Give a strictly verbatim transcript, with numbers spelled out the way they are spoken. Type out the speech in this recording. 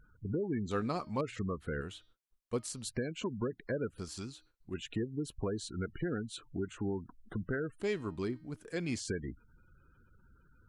The buildings are not mushroom affairs, but substantial brick edifices which give this place an appearance which will compare favorably with any city.